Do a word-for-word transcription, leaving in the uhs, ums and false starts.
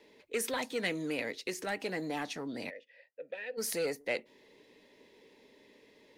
It's like in a marriage. It's like in a natural marriage. The Bible says that